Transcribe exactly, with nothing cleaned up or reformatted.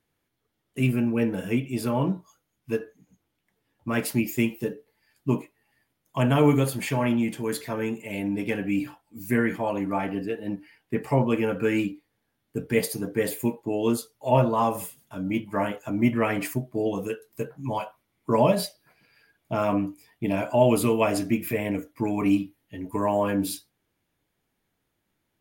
even when the heat is on, that makes me think that, look, I know we've got some shiny new toys coming and they're going to be very highly rated and they're probably going to be the best of the best footballers. I love a mid-range, a mid-range footballer that, that might rise. Um, you know, I was always a big fan of Brody and Grimes